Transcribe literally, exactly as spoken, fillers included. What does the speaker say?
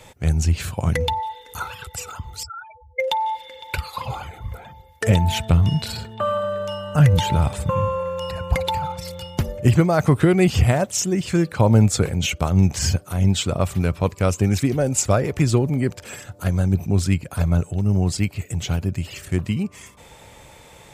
werden sich freuen. Achtsam sein. Träumen. Entspannt. Einschlafen. Der Podcast. Ich bin Marco König. Herzlich willkommen zu Entspannt Einschlafen, der Podcast, den es wie immer in zwei Episoden gibt. Einmal mit Musik, einmal ohne Musik. Entscheide dich für die,